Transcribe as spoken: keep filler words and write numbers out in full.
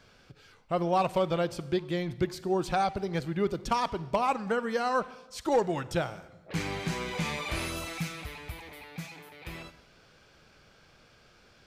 We're having a lot of fun tonight. Some big games, big scores happening as we do at the top and bottom of every hour. Scoreboard time.